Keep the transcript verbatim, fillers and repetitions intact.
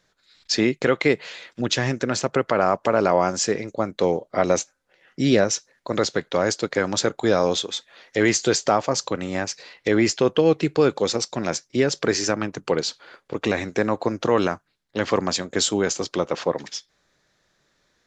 Sí, creo que mucha gente no está preparada para el avance en cuanto a las I As con respecto a esto, que debemos ser cuidadosos. He visto estafas con I As, he visto todo tipo de cosas con las I As precisamente por eso, porque la gente no controla la información que sube a estas plataformas.